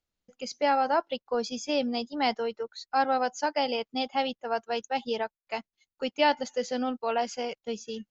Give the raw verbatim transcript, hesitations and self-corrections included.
Kes peavad aprikoosiseemneid imetoiduks, arvavad sageli, et need hävitavad vaid vähirakke, kuid teadlaste sõnul pole see tõsi.